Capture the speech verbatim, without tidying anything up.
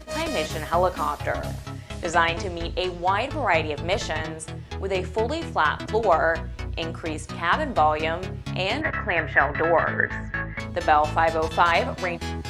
multi-mission helicopter, designed to meet a wide variety of missions with a fully flat floor, increased cabin volume, and clamshell doors. The Bell five oh five ranges